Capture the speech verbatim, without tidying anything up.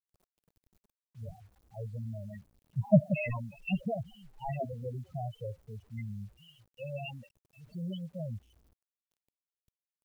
Yeah, I was in a moment. and I had to really process this news. And it's a real thing.